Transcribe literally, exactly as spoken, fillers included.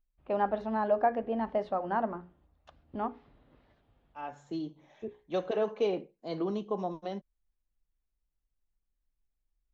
que una persona loca que tiene acceso a un arma, ¿no? Así. Yo creo que el único momento